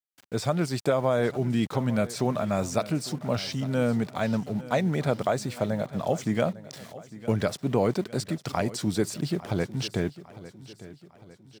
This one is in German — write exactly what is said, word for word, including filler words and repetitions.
Es handelt sich dabei um die Kombination einer Sattelzugmaschine mit einem um ein Meter dreißig verlängerten Auflieger. Und das bedeutet, es gibt drei zusätzliche Palettenstellplätze.